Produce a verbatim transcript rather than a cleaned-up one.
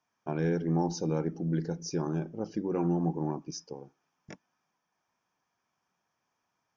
La lei rimossa dalla ripubblicazione raffigura un uomo con una pistola.